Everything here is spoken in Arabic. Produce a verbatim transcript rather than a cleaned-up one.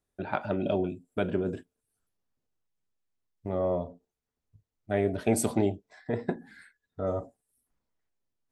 نلحقها من الاول بدري بدري. اه. ايوه داخلين سخنين. اه.